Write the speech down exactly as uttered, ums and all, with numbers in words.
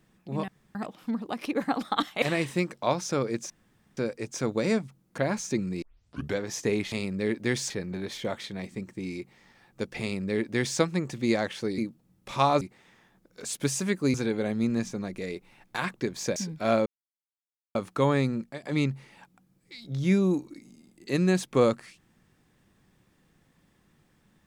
well, you know, we're, we're lucky we're alive. And I think also it's the it's a way of casting the devastation. There, there's the destruction. I think the the pain. There, there's something to be actually positive, specifically positive, and I mean this in like a active sense mm. of of going. I mean, you in this book.